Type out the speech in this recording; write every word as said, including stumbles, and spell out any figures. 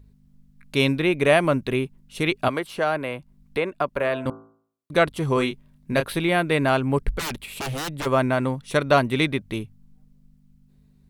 ਕੇਂਦਰੀ ਗ੍ਰਹਿ ਮੰਤਰੀ ਸ਼੍ਰੀ ਅਮਿਤ ਸ਼ਾਹ ਨੇ ਤਿੰਨ ਅਪ੍ਰੈਲ ਨੂੰ ਛੱਤੀਸਗੜ੍ਹ 'ਚ ਹੋਈ ਨਕਸਲੀਆਂ ਦੇ ਨਾਲ ਮੁੱਠਭੇੜ 'ਚ ਸ਼ਹੀਦ ਜਵਾਨਾਂ ਨੂੰ ਸ਼ਰਧਾਂਜਲੀ ਦਿੱਤੀ।